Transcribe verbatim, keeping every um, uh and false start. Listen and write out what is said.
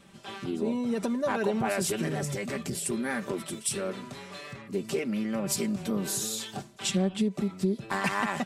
Digo, sí, ya también a comparación este... del Azteca, que es una construcción de ¿qué? mil novecientos ChatGPT. Ah,